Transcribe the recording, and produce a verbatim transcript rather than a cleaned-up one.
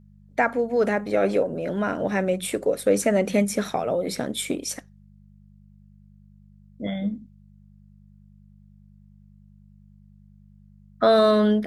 大瀑布它比较有名嘛，我还没去过，所以现在天气好了，我就想去一下。嗯。嗯，